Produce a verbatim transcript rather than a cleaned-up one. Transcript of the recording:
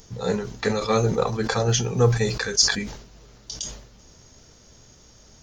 einem General im Amerikanischen Unabhängigkeitskrieg.